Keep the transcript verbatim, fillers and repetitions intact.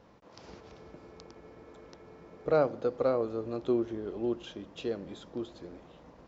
правда правда в натуре лучше чем искусственный